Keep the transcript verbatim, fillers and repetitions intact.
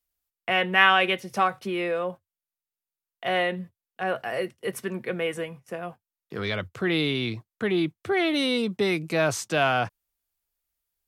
and now I get to talk to you, and I, I it's been amazing. So yeah, we got a pretty, pretty, pretty big guest uh,